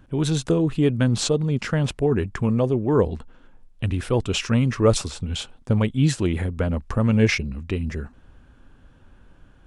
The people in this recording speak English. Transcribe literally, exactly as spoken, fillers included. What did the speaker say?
It was as though he had been suddenly transported to another world, and he felt a strange restlessness that might easily have been a premonition of danger.